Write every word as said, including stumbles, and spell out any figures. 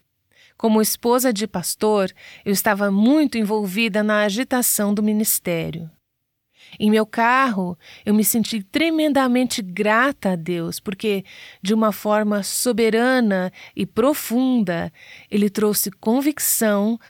Como esposa de pastor, eu estava muito envolvida na agitação do ministério. Em meu carro, eu me senti tremendamente grata a Deus, porque, de uma forma soberana e profunda, Ele trouxe convicção